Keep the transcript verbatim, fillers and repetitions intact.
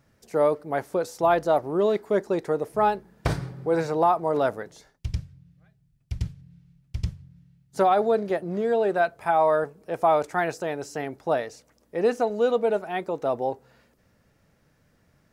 Stroke, my foot slides up really quickly toward the front where there's a lot more leverage. So I wouldn't get nearly that power if I was trying to stay in the same place. It is a little bit of ankle double.